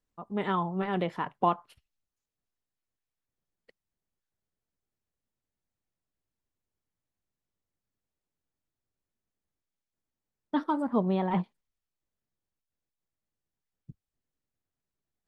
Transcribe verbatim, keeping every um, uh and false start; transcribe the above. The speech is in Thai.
ไม่เอาไม่เอาเด็ดขาดป๊อตนครปฐมมีอะไร